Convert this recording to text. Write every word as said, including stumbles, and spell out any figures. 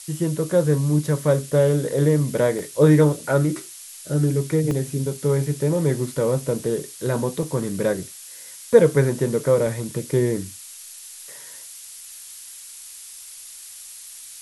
sí siento que hace mucha falta el, el embrague. O digamos, a mí, a mí lo que viene siendo todo ese tema me gusta bastante la moto con embrague. Pero pues entiendo que habrá gente que,